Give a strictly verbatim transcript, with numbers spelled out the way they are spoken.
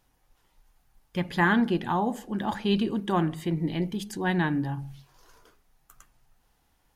Der Plan geht auf und auch Hedi und Don finden endlich zueinander.